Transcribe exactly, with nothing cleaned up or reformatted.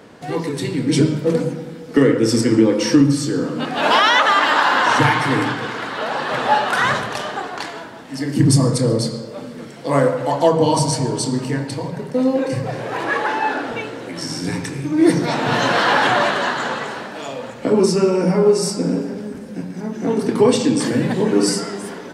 We'll continue. You sure? Okay. Great, this is going to be like truth serum. Exactly. He's going to keep us on our toes. All right, our, our boss is here, so we can't talk about... Exactly. How was, uh, how was, uh, how, how was the questions, man? What was...